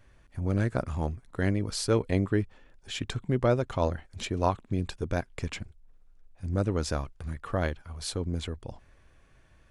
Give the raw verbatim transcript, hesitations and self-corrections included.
And when I got home, Granny was so angry that she took me by the collar and she locked me into the back kitchen. And Mother was out, and I cried. I was so miserable.